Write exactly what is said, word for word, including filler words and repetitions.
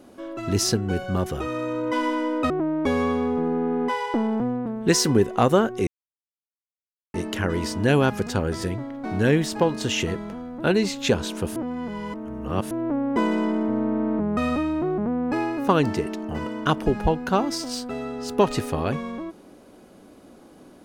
Listen with Mother. Listen with Other, it, it carries no advertising, no sponsorship, and is just for fun and laugh. Find it on Apple Podcasts, Spotify,